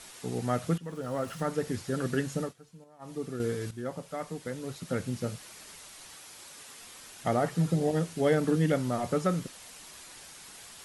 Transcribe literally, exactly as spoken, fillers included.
وما تاخدش برضه يعني، هو شوف واحد زي كريستيانو أربعين سنه وتحس ان هو عنده اللياقه بتاعته كانه لسه ثلاثين سنه. على عكس ممكن واي- وايان روني لما اعتزل